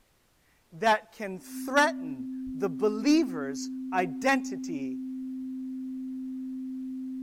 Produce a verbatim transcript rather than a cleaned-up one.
that can threaten the believer's identity